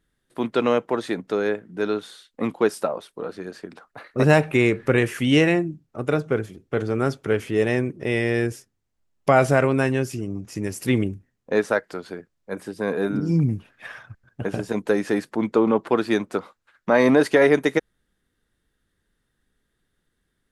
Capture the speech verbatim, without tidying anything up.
punto nueve por ciento de, de los encuestados, por así decirlo. O sea que prefieren, otras pers- personas prefieren es pasar un año sin, sin streaming. Exacto, sí. El, sesen- el, Mm. el sesenta y seis punto uno por ciento. Imagino es que hay gente que